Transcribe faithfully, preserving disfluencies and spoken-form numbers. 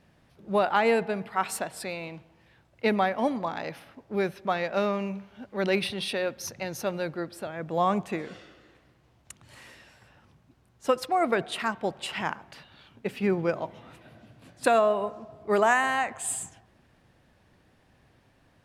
what I have been processing in my own life with my own relationships and some of the groups that I belong to. So it's more of a chapel chat, if you will. So relax.